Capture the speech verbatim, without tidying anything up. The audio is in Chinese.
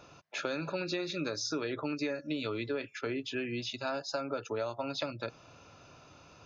纯空间性的四维空间另有一对垂直于其他三个主要方向的。